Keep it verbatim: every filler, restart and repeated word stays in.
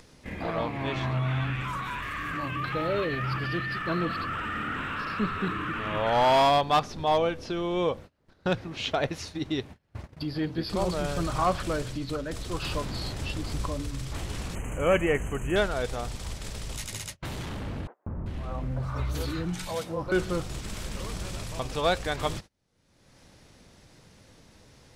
Oder auch nicht. Okay, das Gesicht sieht man nicht. Oh, mach's Maul zu! Du Scheißvieh! Die sehen ein bisschen aus wie von Half-Life, die so Elektroshots schießen konnten. Ja, die explodieren, Alter. Oh, Hilfe! Komm zurück, dann kommt.